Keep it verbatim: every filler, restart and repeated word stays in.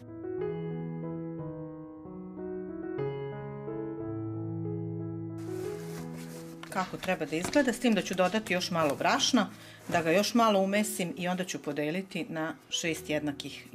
Kako treba da izgleda, s tim da ću dodati još malo brašna, da ga još malo umesim i onda ću podeliti na šest jednakih